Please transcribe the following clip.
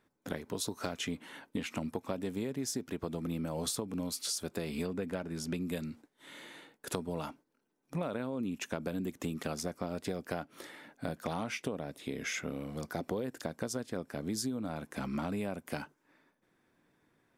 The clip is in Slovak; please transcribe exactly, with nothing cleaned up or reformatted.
Drahí poslucháči, v dnešnom poklade viery si pripodobníme osobnosť svätej Hildegardy z Bingen. Kto bola? Bola reholníčka, benediktínka, zakladateľka kláštora, tiež veľká poetka, kazateľka, vizionárka, maliarka.